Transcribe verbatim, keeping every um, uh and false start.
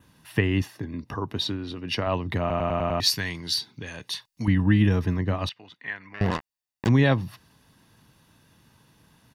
faith and purposes of a child of God, these things that we read of in the Gospels and more. And we have